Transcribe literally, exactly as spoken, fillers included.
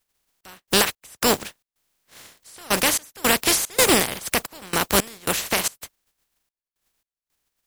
lackskor. Sagas stora kusiner ska komma på nyårsfest.